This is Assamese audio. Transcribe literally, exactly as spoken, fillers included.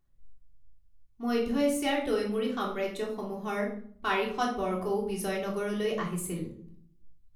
মধ্য এছিয়াৰ তৈমুৰি সাম্ৰাজ্যসমূহৰ পাৰিষদবৰ্গও বিজয়নগৰলৈ আহিছিল।